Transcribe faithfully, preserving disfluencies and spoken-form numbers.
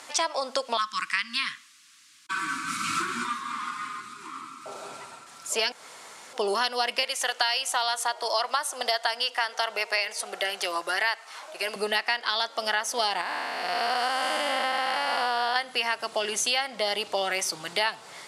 Terancam untuk melaporkannya. Siang, puluhan warga disertai salah satu ormas mendatangi kantor B P N Sumedang, Jawa Barat dengan menggunakan alat pengeras suara dan pihak kepolisian dari Polres Sumedang.